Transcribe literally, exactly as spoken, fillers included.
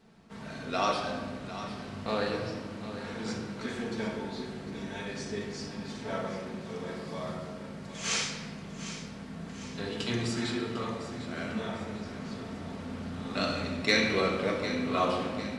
Large. Large. Oh, yes. Oh, yes. There's different temples in the United States, and he's traveling quite far. Yeah, he came to see Srila Prabhupada. No, he came to a trip in Laos.